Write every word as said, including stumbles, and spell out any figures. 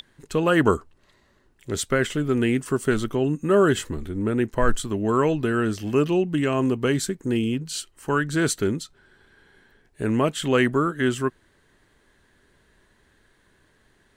to labor, especially the need for physical nourishment. In many parts of the world, there is little beyond the basic needs for existence, and much labor is required.